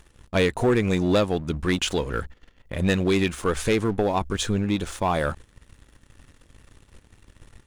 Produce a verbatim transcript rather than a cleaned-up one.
I accordingly leveled the breech loader, and then waited for a favorable opportunity to fire.